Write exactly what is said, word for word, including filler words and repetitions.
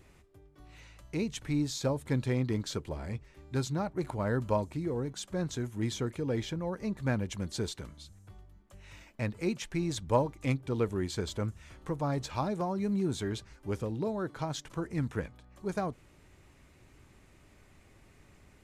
H P's self-contained ink supply does not require bulky or expensive recirculation or ink management systems. And H P's bulk ink delivery system provides high-volume users with a lower cost per imprint without